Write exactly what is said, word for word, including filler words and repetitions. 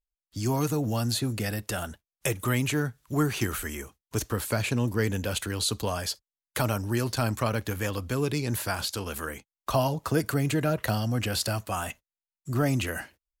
You're the ones who get it done. At Grainger, we're here for you with professional-grade industrial supplies. Count on real-time product availability and fast delivery. Call, click Grainger dot com, or just stop by. Grainger,